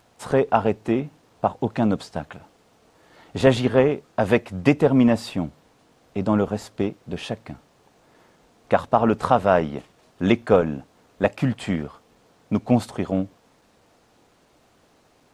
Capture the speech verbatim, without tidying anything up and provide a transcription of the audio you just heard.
serai arrêté par aucun obstacle. J'agirai avec détermination et dans le respect de chacun. Car par le travail, l'école, la culture, nous construirons